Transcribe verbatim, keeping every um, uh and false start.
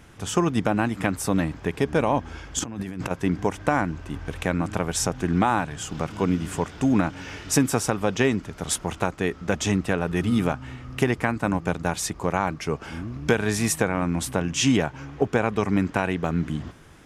solo di banali canzonette che però sono diventate importanti perché hanno attraversato il mare su barconi di fortuna, senza salvagente, trasportate da genti alla deriva, che le cantano per darsi coraggio, per resistere alla nostalgia o per addormentare i bambini.